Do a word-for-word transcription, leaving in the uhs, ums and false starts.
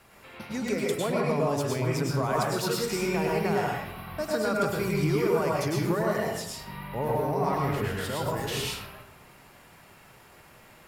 You get twenty boneless wings and fries for sixteen ninety-nine. That's enough to feed you like two friends. Or one if you're selfish.